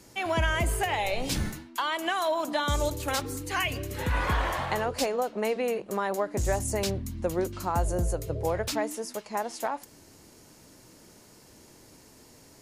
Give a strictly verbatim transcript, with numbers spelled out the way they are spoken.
When I say I know Donald Trump's type. And okay, look, maybe my work addressing the root causes of the border crisis were catastrophic.